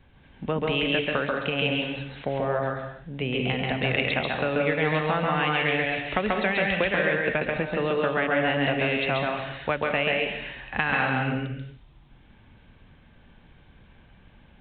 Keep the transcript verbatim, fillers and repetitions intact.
will be the first game for the N W H L. So you're going to look online, you're going to probably start on Twitter, is the best place to look, or right on the N W H L website. Um,